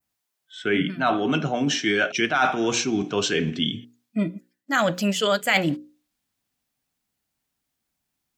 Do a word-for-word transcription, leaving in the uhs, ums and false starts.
所以、嗯、那我们同学绝大多数都是 M D。 嗯，那我听说在你